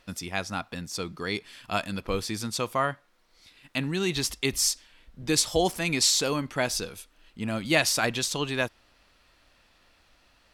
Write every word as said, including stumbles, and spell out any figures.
since he has not been so great uh, in the postseason so far. And really just it's this whole thing is so impressive. You know, yes, I just told you that